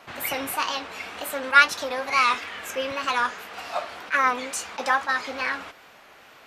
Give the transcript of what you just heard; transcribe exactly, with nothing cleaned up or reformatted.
the sun setting, there's some raj kid over there screaming their head off, and a dog barking now.